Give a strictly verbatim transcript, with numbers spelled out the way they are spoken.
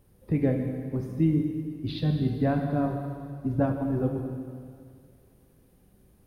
teganya Fossil ishami rya kawa izakomeza gukora